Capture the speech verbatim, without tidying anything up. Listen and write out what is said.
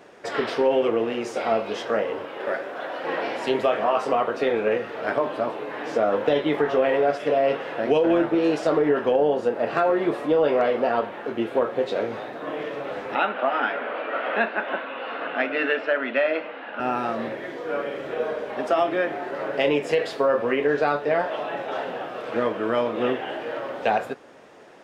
Control the release of the strain. Correct. Seems like an awesome opportunity. I hope so. So thank you for joining us today. Thanks what would be some of your goals, and, and how are you feeling right now before pitching? I'm fine. I do this every day. Um, it's all good. Any tips for our breeders out there? Grow Gorilla Glue. That's the